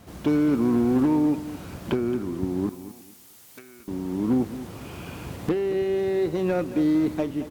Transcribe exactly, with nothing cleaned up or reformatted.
Tururu, tururu, tururu. Hey, hinabi haji.